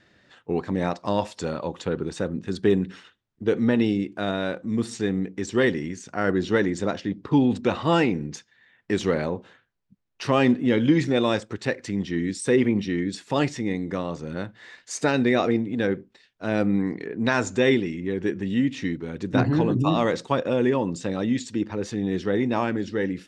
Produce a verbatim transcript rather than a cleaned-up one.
or coming out after October the seventh, has been that many uh, Muslim Israelis, Arab Israelis, have actually pulled behind Israel, trying, you know, losing their lives protecting Jews, saving Jews, fighting in Gaza, standing up. I mean, you know, um, Naz Daily, you know, the, the YouTuber, did that mm-hmm, column for mm-hmm. Haaretz quite early on, saying, I used to be Palestinian Israeli, now I'm Israeli